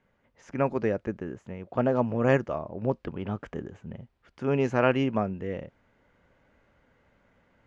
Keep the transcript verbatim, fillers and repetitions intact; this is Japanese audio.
好きなことやっててですね、お金がもらえるとは思ってもいなくてですね、普通にサラリーマンで、